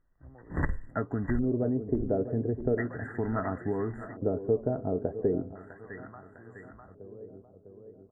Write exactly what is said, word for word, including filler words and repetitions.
El conjunt urbanístic del centre històric es forma als volts del sota el castell.